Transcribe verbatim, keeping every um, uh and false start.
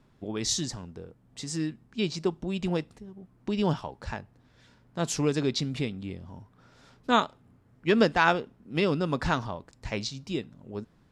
我为市场的，其实业绩都不一定会不一定会好看。那除了这个晶片业哈，那原本大家没有那么看好台积电，我